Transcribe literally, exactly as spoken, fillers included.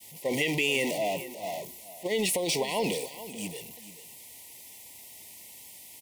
from him being a, a fringe first rounder, even.